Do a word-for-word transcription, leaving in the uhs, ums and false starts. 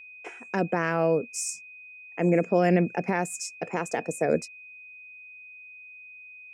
about, I'm going to pull in a, a past, a past episode.